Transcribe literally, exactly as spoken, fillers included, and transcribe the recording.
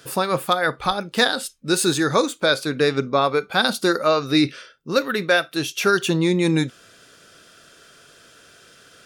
Flame of Fire podcast. This is your host, Pastor David Bobbitt, pastor of the Liberty Baptist Church in Union, New Jersey.